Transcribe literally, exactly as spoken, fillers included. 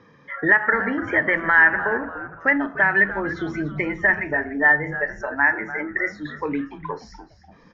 La provincia de Marlborough fue notable por sus intensas rivalidades personales entre sus políticos.